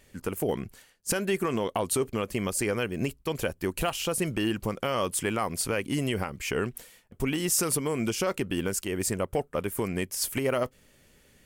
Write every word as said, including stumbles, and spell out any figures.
telefon. Sen dyker hon alltså upp några timmar senare vid nitton trettio och kraschar sin bil på en ödslig landsväg i New Hampshire. Polisen som undersöker bilen skrev i sin rapport att det funnits flera